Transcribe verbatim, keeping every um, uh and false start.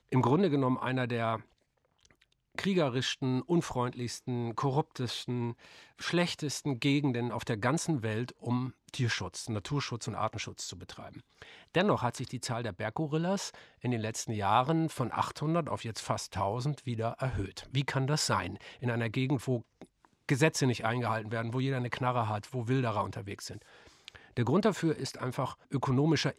im Grunde genommen einer der kriegerischsten, unfreundlichsten, korruptesten, schlechtesten Gegenden auf der ganzen Welt, um Tierschutz, Naturschutz und Artenschutz zu betreiben. Dennoch hat sich die Zahl der Berggorillas in den letzten Jahren von achthundert auf jetzt fast tausend wieder erhöht. Wie kann das sein? In einer Gegend, wo Gesetze nicht eingehalten werden, wo jeder eine Knarre hat, wo Wilderer unterwegs sind. Der Grund dafür ist einfach ökonomischer